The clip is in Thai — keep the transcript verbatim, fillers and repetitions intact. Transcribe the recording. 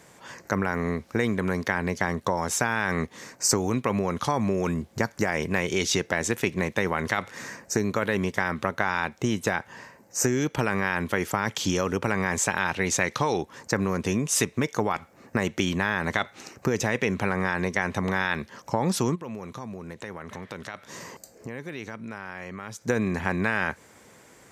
กำลังเร่งดำเนินการในการก่อสร้างศูนย์ประมวลข้อมูลยักษ์ใหญ่ในเอเชียแปซิฟิกในไต้หวันครับซึ่งก็ได้มีการประกาศที่จะซื้อพลังงานไฟฟ้าเขียวหรือพลังงานสะอาดรีไซเคิลจำนวนถึงสิบเมกะวัตต์ในปีหน้านะครับเพื่อใช้เป็นพลังงานในการทำงานของศูนย์ประมวลข้อมูลในไต้หวันของตนครับอย่างไรก็ดีครับนายมาสเดนฮันนา